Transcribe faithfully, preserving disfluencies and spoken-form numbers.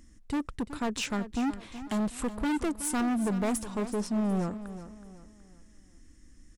took to card sharping, and frequented some of the best hotels in New York.